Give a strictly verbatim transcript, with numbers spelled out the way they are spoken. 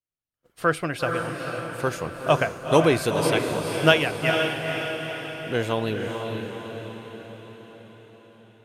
First one or second one? First one. Okay. Nobody's done the second one. Not yet. Yeah. There's only one.